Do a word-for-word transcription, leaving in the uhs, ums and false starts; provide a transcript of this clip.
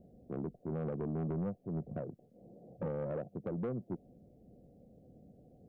L'excellent label londonien Semi-Trike. Euh, alors cet album, c'est